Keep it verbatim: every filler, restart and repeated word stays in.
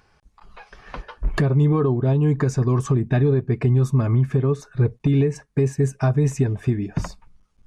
Carnívoro huraño y cazador solitario de pequeños mamíferos, reptiles, peces, aves y anfibios.